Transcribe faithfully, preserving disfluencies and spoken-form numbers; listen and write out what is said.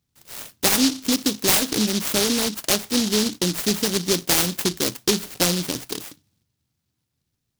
Dann klicke gleich in den Shownotes auf den Link und sichere dir dein Ticket. Ich freue mich auf dich.